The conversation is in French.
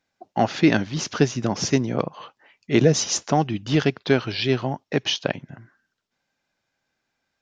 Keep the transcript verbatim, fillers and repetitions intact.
en fait un vice-président senior et l'assistant du directeur-gérant Epstein.